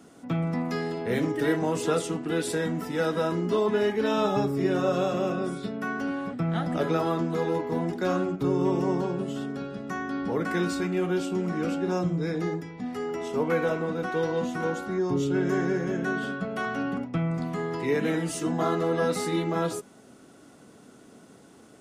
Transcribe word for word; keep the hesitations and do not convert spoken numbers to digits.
Entremos a su presencia dándole gracias, aclamándolo con cantos, porque el Señor es un Dios grande, soberano de todos los dioses. Tiene en su mano las cimas